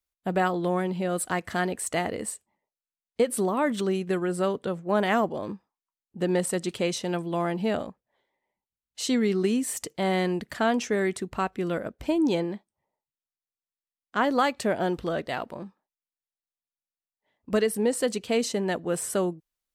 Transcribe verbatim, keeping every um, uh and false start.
about Lauryn Hill's iconic status. It's largely the result of one album, The Miseducation of Lauryn Hill. She released, and contrary to popular opinion, I liked her Unplugged album. But it's Miseducation that was so